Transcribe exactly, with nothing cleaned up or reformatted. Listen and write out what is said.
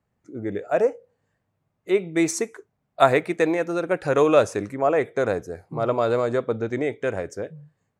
गेले. अरे एक बेसिक आहे की त्यांनी आता जर का ठरवलं असेल की मला एकटं राहायचंय, मला माझ्या माझ्या पद्धतीने एकटं राहायचंय,